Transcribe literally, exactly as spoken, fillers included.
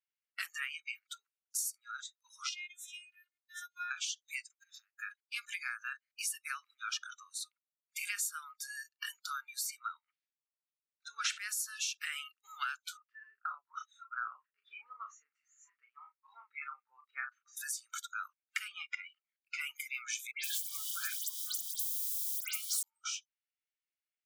Andreia Bento, senhor Rogério Vieira, rapaz Pedro Carranca, empregada Isabel Munhoz Cardoso, direção de António Simão. Duas peças em um ato de Augusto Sobral, que em mil novecentos e sessenta e um romperam com o teatro que se fazia em Portugal. Quem é quem? Quem queremos ver no lugar do outro? Quem somos?